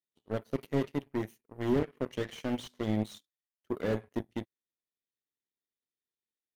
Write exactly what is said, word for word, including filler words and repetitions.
replicated with rear projection screens to add the